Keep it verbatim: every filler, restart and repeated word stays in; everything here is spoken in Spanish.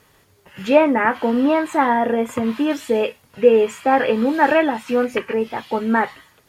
Jenna comienza a resentirse de estar en una relación secreta con Matty.